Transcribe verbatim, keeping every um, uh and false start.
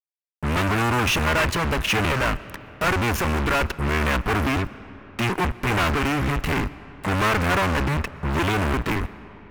मंगळूरू शहराच्या दक्षिणेला अरबी समुद्रात मिळण्यापूर्वी ती उपपिनागरी येथे कुमारधारा नदीत विलीन होते.